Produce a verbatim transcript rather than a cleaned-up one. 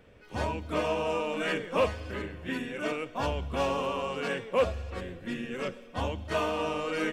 Haukale hoppi vieren, haukale hoppi vieren, haukale